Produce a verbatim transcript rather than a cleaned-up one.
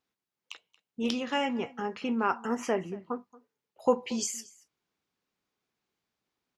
Il y règne un climat insalubre, propice